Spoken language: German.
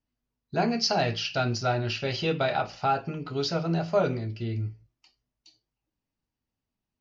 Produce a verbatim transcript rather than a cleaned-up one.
Lange Zeit stand seine Schwäche bei Abfahrten größeren Erfolgen entgegen.